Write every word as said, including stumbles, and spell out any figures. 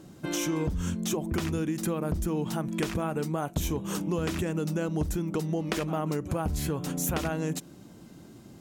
조금 느리더라도 함께 발을 맞춰 너에게는 내 모든 건 몸과 맘을 바쳐 사랑을